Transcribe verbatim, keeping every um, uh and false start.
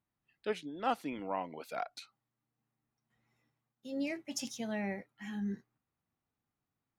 There's nothing wrong with that. In your particular um,